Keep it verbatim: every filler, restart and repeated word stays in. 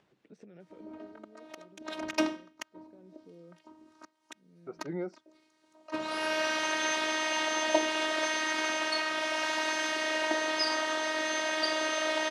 ist dann einfach immer so, das, das ist gar nicht so... Das Ding ist...